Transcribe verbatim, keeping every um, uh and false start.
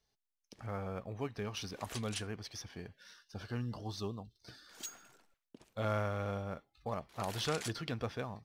Euh, on voit que d'ailleurs je les ai un peu mal gérés parce que ça fait ça fait quand même une grosse zone. Euh, voilà, alors déjà les trucs à ne pas faire,